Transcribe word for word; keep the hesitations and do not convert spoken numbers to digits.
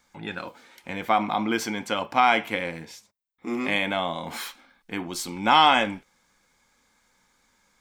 you know. And if I'm I'm listening to a podcast mm-hmm. and um, it was some non